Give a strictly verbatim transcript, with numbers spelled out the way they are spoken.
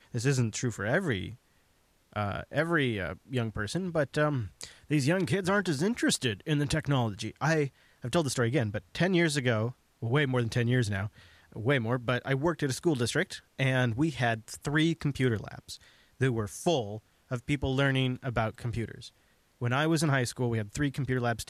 this isn't true for every uh, every uh, young person, but um, these young kids aren't as interested in the technology. I, I've told the story again, but ten years ago, well, way more than ten years now, way more, but I worked at a school district, and we had three computer labs that were full of people learning about computers. When I was in high school, we had three computer labs